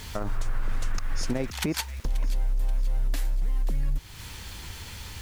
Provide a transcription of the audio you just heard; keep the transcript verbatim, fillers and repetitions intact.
uh, snake pit.